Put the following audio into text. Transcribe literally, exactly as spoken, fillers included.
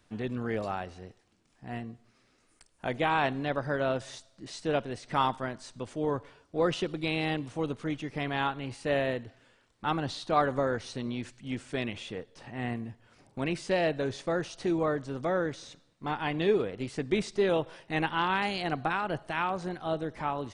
and didn't realize it. And a guy I'd never heard of st- stood up at this conference before worship began, before the preacher came out, and he said, I'm going to start a verse and you you finish it. And when he said those first two words of the verse, my, I knew it. He said, be still, and I and about a thousand other college